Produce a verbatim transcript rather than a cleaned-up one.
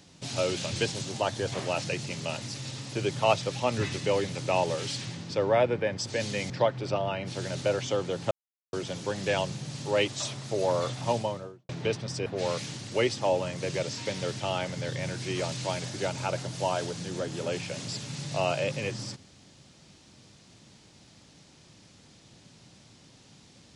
imposed on businesses like this over the last eighteen months to the cost of hundreds of billions of dollars. So rather than spending truck designs are going to better serve their customers and bring down rates for homeowners and businesses for waste hauling, they've got to spend their time and their energy on trying to figure out how to comply with new regulations. Uh, and it's